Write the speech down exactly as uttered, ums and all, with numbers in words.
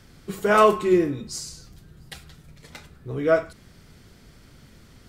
Falcons. Then we got